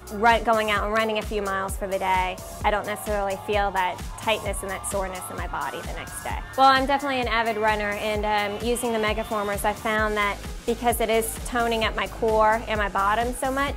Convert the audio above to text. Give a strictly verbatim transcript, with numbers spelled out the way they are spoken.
run, going out and running a few miles for the day, I don't necessarily feel that tightness and that soreness in my body the next day. Well, I'm definitely an avid runner, and um, using the Megaformers, I found that because it is toning up my core and my bottom so much,